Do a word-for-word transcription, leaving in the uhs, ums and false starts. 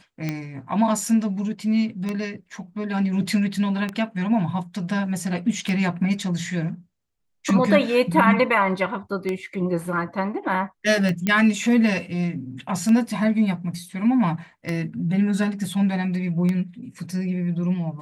Ee, ama aslında bu rutini böyle çok böyle hani rutin rutin olarak yapmıyorum ama haftada mesela üç kere yapmaya çalışıyorum. Ama o da Çünkü yeterli bence, haftada üç günde zaten, değil mi? evet, yani şöyle, e, aslında her gün yapmak istiyorum ama e, benim özellikle son dönemde bir boyun fıtığı gibi bir durum oldu.